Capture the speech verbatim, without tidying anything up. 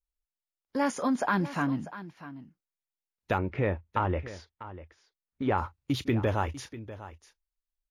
Lass uns anfangen. Danke, Alex. Ja, ich bin bereit.